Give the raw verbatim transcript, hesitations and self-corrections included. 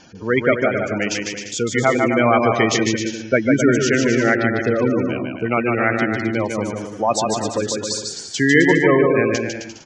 break up that information. So if you have an email application, that user is generally interacting with their own email. They're not interacting with email from lots of different places. So you're able to go and